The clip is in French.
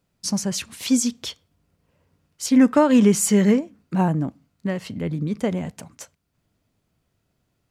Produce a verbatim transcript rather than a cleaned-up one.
sensation physique. Si le corps il est serré, bah non, la, la limite elle est atteinte.